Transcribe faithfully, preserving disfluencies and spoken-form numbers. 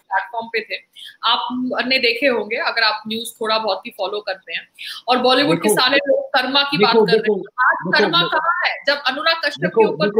Platform पे थे, आपने देखे होंगे अगर आप न्यूज थोड़ा बहुत ही फॉलो करते हैं। और बॉलीवुड के सारे लोग कर्मा की बात कर रहे हैं, आज कर्मा कहाँ है? जब अनुराग कश्यप के ऊपर